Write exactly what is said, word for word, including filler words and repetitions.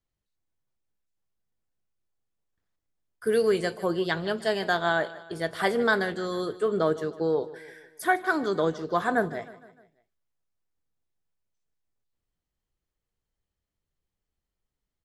그리고 이제 거기 양념장에다가 이제 다진 마늘도 좀 넣어주고 설탕도 넣어주고 하면 돼.